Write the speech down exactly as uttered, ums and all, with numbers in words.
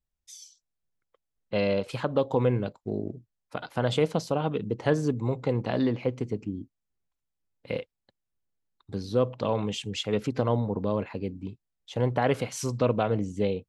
آه، في حد اقوى منك و... ف... فانا شايفها الصراحه ب- بتهذب، ممكن تقلل حته ال... آه، بالظبط. اه مش مش هيبقى في تنمر بقى والحاجات دي، عشان انت عارف احساس الضرب عامل ازاي.